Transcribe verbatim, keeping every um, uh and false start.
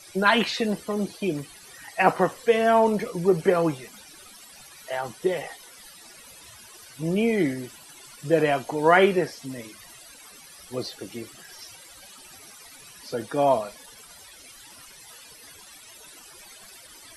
nation from him, our profound rebellion, our death, knew that our greatest need was forgiveness. So God